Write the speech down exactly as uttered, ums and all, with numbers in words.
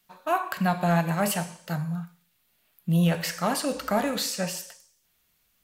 akna peale asjatama. Nii jõks kasut karjussest